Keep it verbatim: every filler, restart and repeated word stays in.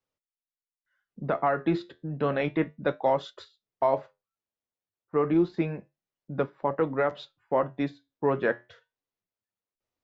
The artist donated the costs of producing the photographs for this project.